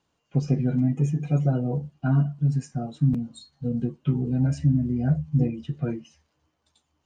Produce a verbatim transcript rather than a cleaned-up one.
Posteriormente se trasladó a los Estados Unidos, donde obtuvo la nacionalidad de dicho país.